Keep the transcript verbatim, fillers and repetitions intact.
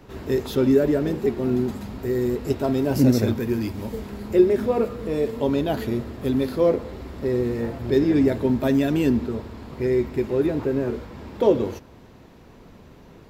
eh, solidariamente con eh, esta amenaza hacia el periodismo. El mejor eh, homenaje, el mejor eh, pedido y acompañamiento que, que podrían tener todos